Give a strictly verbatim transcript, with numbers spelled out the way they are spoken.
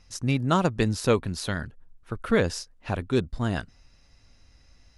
need not have been so concerned, for Chris had a good plan.